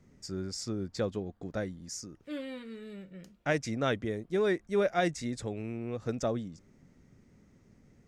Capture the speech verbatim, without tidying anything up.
只是叫做古代仪式。嗯嗯嗯嗯嗯。埃及那边，因为因为埃及从很早以